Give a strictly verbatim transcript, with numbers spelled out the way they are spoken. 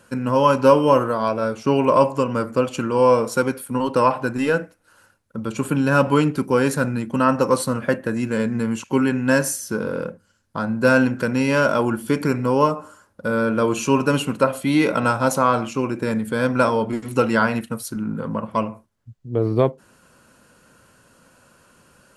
ان هو يدور على شغل افضل، ما يفضلش اللي هو ثابت في نقطة واحدة ديت. بشوف ان لها بوينت كويسة ان يكون عندك اصلا الحتة دي، لان مش كل الناس آه، عندها الامكانية او الفكر ان هو آه، لو الشغل ده مش مرتاح فيه انا هسعى لشغل تاني، فاهم؟ لا، هو بيفضل يعاني في نفس المرحلة. بالظبط.